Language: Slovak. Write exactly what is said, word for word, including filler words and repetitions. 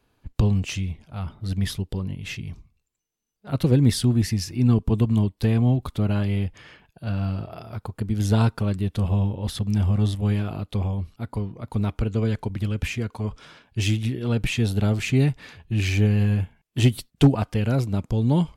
plnší a zmysluplnejší. A to veľmi súvisí s inou podobnou témou, ktorá je uh, ako keby v základe toho osobného rozvoja a toho, ako, ako napredovať, ako byť lepší, ako žiť lepšie, zdravšie, že žiť tu a teraz naplno